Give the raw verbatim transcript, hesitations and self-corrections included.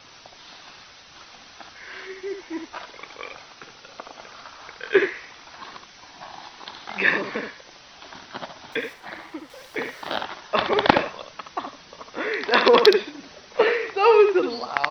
Oh no. That was, that was loud.